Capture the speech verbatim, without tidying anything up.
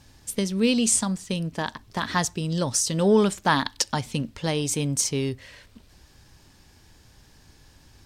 There's really something that, that has been lost, and all of that, I think, plays into